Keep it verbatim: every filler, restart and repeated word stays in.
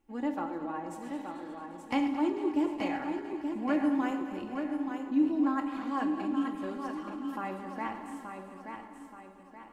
What if otherwise? What if otherwise? And when you get there, you get more there, than likely, more than likely, you will not have any of those top five regrets. Five regrets.